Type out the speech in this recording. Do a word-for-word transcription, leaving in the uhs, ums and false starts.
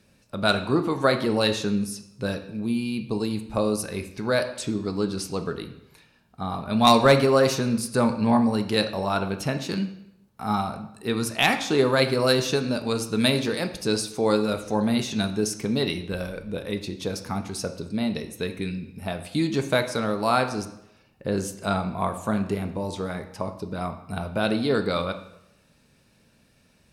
about a group of regulations that we believe pose a threat to religious liberty. Um, and while regulations don't normally get a lot of attention, uh, it was actually a regulation that was the major impetus for the formation of this committee, the, the H H S contraceptive mandates. They can have huge effects on our lives, as, as um, our friend Dan Balzrak talked about uh, about a year ago.